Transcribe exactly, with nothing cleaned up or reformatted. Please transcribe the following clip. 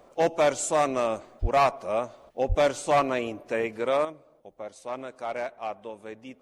o persoană curată, o persoană integră, o persoană care a dovedit